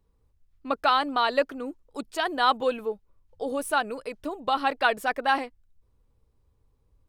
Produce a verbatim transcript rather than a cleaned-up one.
ਮਕਾਨ ਮਾਲਕ ਨੂੰ ਉੱਚਾ ਨਾ ਬੋਲਵੋ। ਉਹ ਸਾਨੂੰ ਇੱਥੋਂ ਬਾਹਰ ਕੱਢ ਸਕਦਾ ਹੈ।